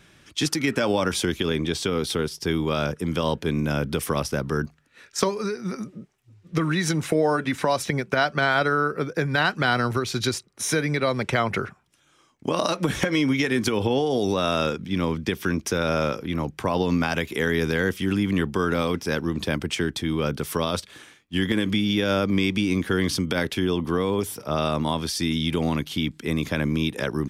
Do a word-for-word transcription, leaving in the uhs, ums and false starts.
Just to get that water circulating, just so it starts to uh, envelop and uh, defrost that bird. So the, the reason for defrosting it that matter in that manner versus just setting it on the counter? Well, I mean, we get into a whole, uh, you know, different, uh, you know, problematic area there. If you're leaving your bird out at room temperature to uh, defrost, you're going to be uh, maybe incurring some bacterial growth. Um, obviously, you don't want to keep any kind of meat at room